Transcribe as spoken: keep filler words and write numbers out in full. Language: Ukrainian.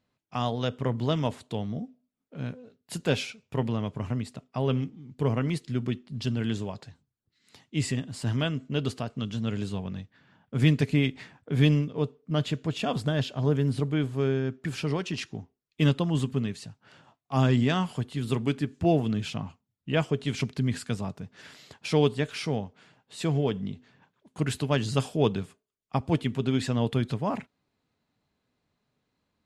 Але проблема в тому, це теж проблема програміста, але програміст любить дженералізувати. І сегмент недостатньо дженералізований. Він такий, він от наче почав, знаєш, але він зробив півшажочечку і на тому зупинився. А я хотів зробити повний шаг. Я хотів, щоб ти міг сказати, що от якщо сьогодні користувач заходив, а потім подивився на отой товар,